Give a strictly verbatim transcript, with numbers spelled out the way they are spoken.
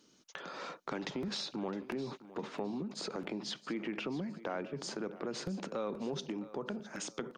Continuous monitoring of performance against predetermined targets represents a most important aspect